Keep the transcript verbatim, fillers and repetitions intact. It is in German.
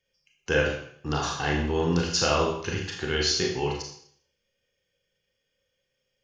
Der nach Einwohnerzahl drittgrößte Ort